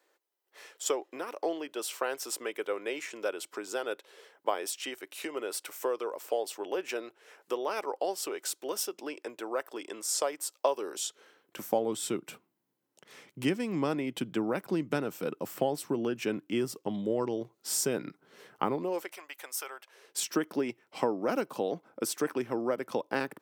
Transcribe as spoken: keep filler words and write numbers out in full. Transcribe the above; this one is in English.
So not only does Francis make a donation that is presented by his chief ecumenist to further a false religion, the latter also explicitly and directly incites others to follow suit. Giving money to directly benefit a false religion is a mortal sin. I don't know if it can be considered strictly heretical, a strictly heretical act